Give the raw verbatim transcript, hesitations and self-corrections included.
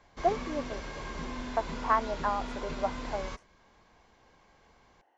"Don't be a baby," her companion answered in rough tones.